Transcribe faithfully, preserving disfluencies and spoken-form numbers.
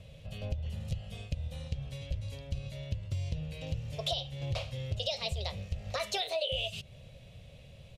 오케이, 드디어 다 했습니다. 바스티온 살리기.